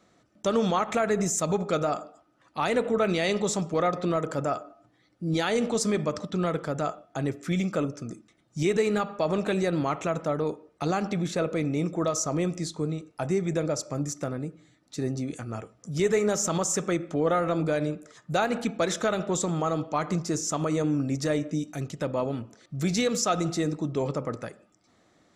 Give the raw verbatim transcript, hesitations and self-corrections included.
తను మాట్లాడేది సబబు కదా, ఆయన కూడా న్యాయం కోసం పోరాడుతున్నాడు కదా, న్యాయం కోసమే బతుకుతున్నాడు కదా అనే ఫీలింగ్ కలుగుతుంది. ఏదైనా పవన్ కళ్యాణ్ మాట్లాడతాడో అలాంటి విషయాలపై నేను కూడా సమయం తీసుకొని అదే విధంగా స్పందిస్తానని చిరంజీవి అన్నారు. ఏదైనా సమస్యపై పోరాడడం కానీ దానికి పరిష్కారం కోసం మనం పాటించే సమయం, నిజాయితీ, అంకిత భావం విజయం సాధించేందుకు దోహదపడతాయి.